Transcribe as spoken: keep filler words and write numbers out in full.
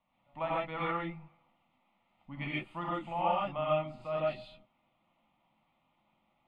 blackberry, we could get fruit fly, Mum states